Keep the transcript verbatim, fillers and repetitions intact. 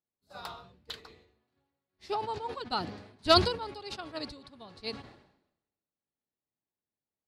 সোম মঙ্গলবার যন্তর মন্তরে সংগ্রামী যৌথ মঞ্চের